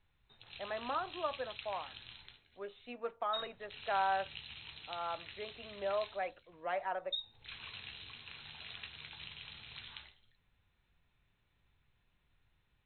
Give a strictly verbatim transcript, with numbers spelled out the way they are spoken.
And my mom grew up in a farm where she would fondly discuss um, drinking milk like right out of the